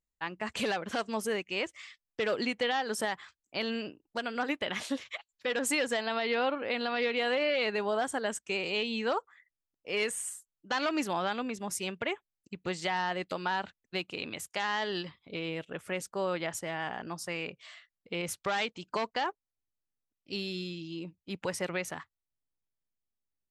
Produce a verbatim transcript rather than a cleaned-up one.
blanca, que la verdad no sé de qué es, pero literal, o sea, en, bueno, no literal, pero sí, o sea, en la mayor, en la mayoría de, de bodas a las que he ido, es, dan lo mismo, dan lo mismo siempre, y pues ya de tomar de que mezcal, eh, refresco, ya sea, no sé, eh, Sprite y Coca, y, y pues cerveza.